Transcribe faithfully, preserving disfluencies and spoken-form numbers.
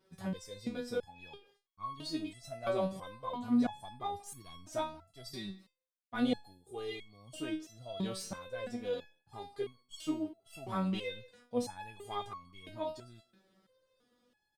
台北市跟新北市的朋友，然后就是你去参加这种环保，他们叫环保自然葬，就是把你的骨灰磨碎之后，就撒在这个好、哦、跟树树旁边，或撒在这个花旁边，哈、哦，就是